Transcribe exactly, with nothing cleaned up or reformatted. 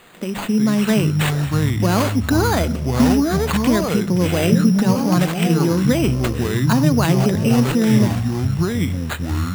They see my rate. Well, good. You want to scare people away who don't want to pay your rate. Otherwise, you're answering the